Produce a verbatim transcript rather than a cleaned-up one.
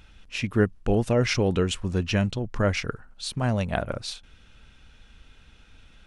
She gripped both our shoulders with a gentle pressure, smiling at us.